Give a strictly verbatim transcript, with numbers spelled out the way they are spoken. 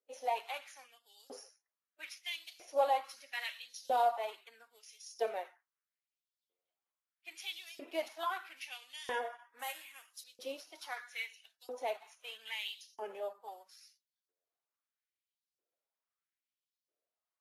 It's lay eggs on the horse, which then get swallowed to develop into larvae in the horse's stomach. Continuing good fly control now may help to reduce the chances of false eggs being laid on your horse.